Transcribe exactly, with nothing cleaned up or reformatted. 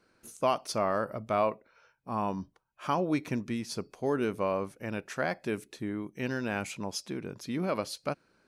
thoughts are about um, how we can be supportive of and attractive to international students. You have a special